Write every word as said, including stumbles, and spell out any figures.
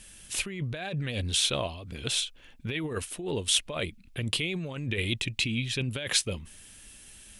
Three bad men saw this. They were full of spite, and came one day to tease and vex them.